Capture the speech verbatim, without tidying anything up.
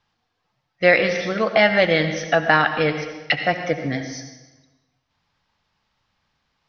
There is little evidence about its effectiveness.